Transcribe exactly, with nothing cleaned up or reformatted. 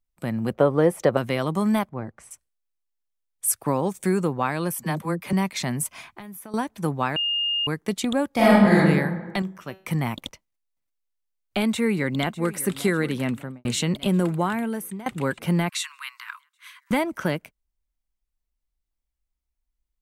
Open with the list of available networks. Scroll through the wireless network connections and select the wireless network that you wrote down earlier and click Connect. Enter your network security information in the wireless network connection window. Then click